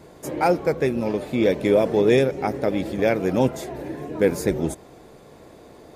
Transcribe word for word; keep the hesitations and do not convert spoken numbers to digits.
Alta tecnología que va a poder hasta vigilar de noche, persecución.